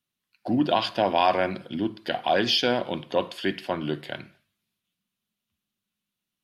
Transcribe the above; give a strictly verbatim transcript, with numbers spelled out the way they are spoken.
Gutachter waren Ludger Alscher und Gottfried von Lücken.